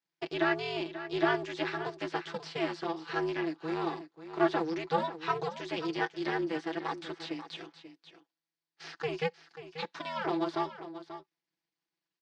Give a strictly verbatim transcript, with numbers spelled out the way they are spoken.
이란이 이란 주재 한국 대사 초치해서 항의를 했고요. 그러자 우리도 한국 주재 이란, 이란 대사를 맞초치했죠. 그 이게 해프닝을 넘어서